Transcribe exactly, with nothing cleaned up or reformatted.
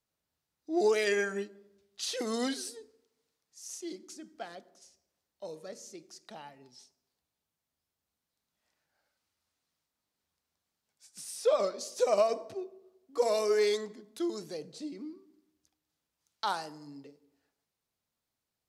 will choose six packs over six cars. So stop going to the gym and